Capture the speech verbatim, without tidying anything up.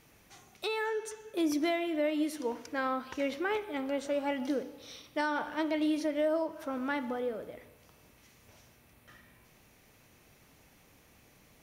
and it's very very useful. Now here's mine, and I'm going to show you how to do it. Now I'm going to use a little help from my buddy over there.